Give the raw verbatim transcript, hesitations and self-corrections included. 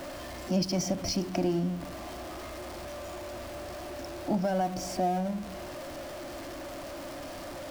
Ještě se přikrý. Uveleb se